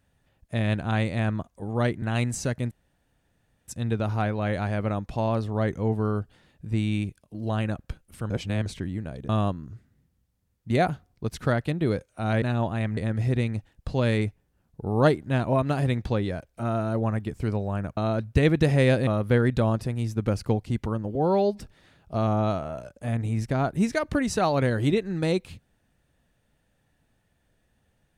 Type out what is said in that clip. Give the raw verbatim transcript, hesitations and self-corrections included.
and I am right nine seconds into the highlight. I have it on pause right over the lineup from Manchester United. Um, yeah, let's crack into it. I now I am am hitting play right now. Well, I'm not hitting play yet. Uh, I want to get through the lineup. Uh, David De Gea, uh, very daunting. He's the best goalkeeper in the world, uh, and he's got he's got pretty solid hair. He didn't make